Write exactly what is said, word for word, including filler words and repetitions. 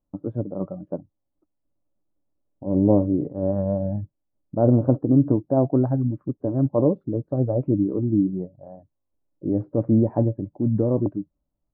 خمستاشر درجة مثلا. والله آه بعد ما دخلت نمت وبتاع وكل حاجة المفروض تمام خلاص، لقيت صاحبي بعت لي بيقول لي يا اسطى في حاجة في الكود ضربت